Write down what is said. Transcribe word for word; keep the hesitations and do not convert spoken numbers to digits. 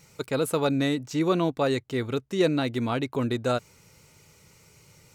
ಕೆಲಸವನ್ನೇ ಜೀವನೋಪಾಯಕ್ಕೆ ವೃತ್ತಿಯನ್ನಾಗಿ ಮಾಡಿಕೊಂಡಿದ್ದ